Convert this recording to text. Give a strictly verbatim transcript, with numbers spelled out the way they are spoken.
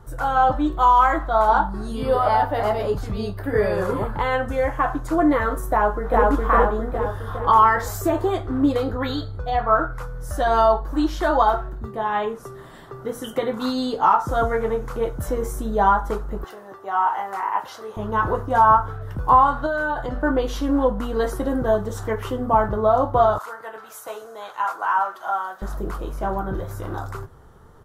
Uh, we are the U F F H B crew, and we're happy to announce that we're going to be having our second meet and greet ever. So please show up, you guys. This is going to be awesome. We're going to get to see y'all, take pictures with y'all, and actually hang out with y'all. All the information will be listed in the description bar below, but we're going to be saying it out loud uh, just in case y'all want to listen up.